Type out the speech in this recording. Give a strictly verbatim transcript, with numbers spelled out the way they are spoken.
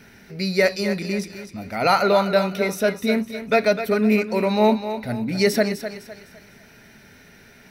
biyya Ingiliz magaalaa London keessatti baqattoonni Oromoo kan biyya san